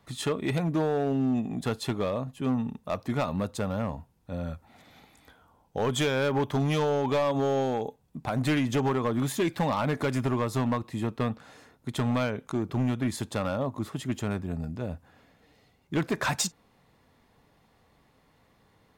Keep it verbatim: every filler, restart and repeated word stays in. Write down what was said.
그쵸? 이 행동 자체가 좀 앞뒤가 안 맞잖아요. 예. 어제 뭐 동료가 뭐 반지를 잊어버려가지고 쓰레기통 안에까지 들어가서 막 뒤졌던 그 정말 그 동료도 있었잖아요. 그 소식을 전해드렸는데 이럴 때 같이